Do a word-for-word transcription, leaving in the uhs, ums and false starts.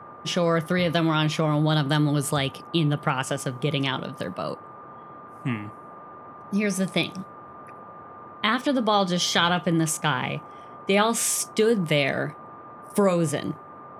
shore, three of them were on shore, and one of them was, like, in the process of getting out of their boat. Hmm. Here's the thing. After the ball just shot up in the sky, they all stood there, frozen,